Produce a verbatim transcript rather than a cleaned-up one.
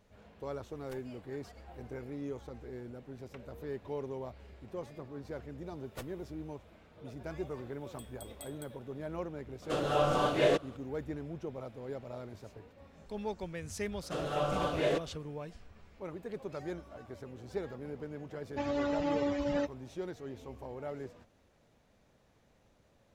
Toda la zona de lo que es Entre Ríos, la provincia de Santa Fe, Córdoba y todas otras provincias de Argentina, donde también recibimos visitantes, pero que queremos ampliarlo. Hay una oportunidad enorme de crecer y que Uruguay tiene mucho para todavía para dar en ese aspecto. ¿Cómo convencemos a los argentinos de que vaya a Uruguay? Bueno, viste que esto también, hay que ser muy sincero, también depende muchas veces del tipo de cambio, las condiciones hoy son favorables